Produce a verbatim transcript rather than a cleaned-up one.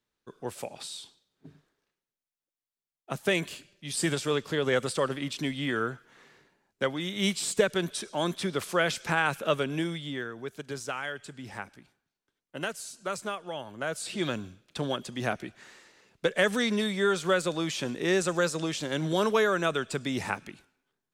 or false. I think you see this really clearly at the start of each new year, that we each step into, onto the fresh path of a new year with the desire to be happy. And that's that's not wrong. That's human to want to be happy. But every New Year's resolution is a resolution in one way or another to be happy.